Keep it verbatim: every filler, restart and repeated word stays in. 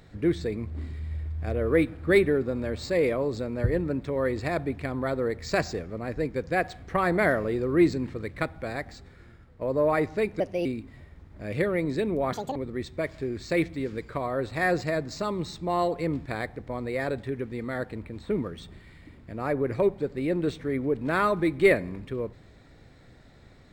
producing at a rate greater than their sales, and their inventories have become rather excessive. And I think that that's primarily the reason for the cutbacks, although I think that the uh, hearings in Washington with respect to safety of the cars has had some small impact upon the attitude of the American consumers. And I would hope that the industry would now begin to